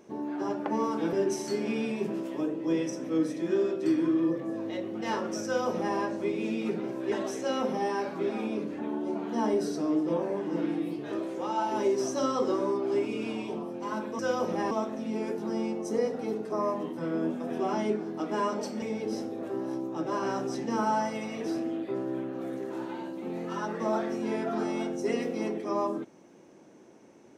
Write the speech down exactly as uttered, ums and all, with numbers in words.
I wanna see what we're supposed to do, and now I'm so happy, I'm so happy, and now you're so lonely. Why you're so lonely? I'm so happy. Bought the airplane ticket, confirmed my flight. I'm out tonight, I'm out tonight. I bought the airplane ticket, confirmed.